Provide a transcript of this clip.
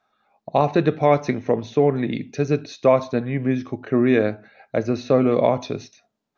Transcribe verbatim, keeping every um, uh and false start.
After departing from Thornley, Tizard started a new musical career as a solo artist.